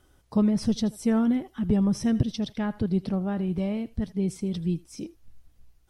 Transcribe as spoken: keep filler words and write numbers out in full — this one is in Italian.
Come associazione abbiamo sempre cercato di trovare idee per dei servizi.